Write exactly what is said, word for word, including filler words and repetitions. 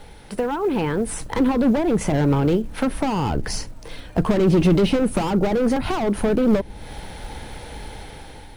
their own hands and hold a wedding ceremony for frogs. According to tradition, frog weddings are held for the local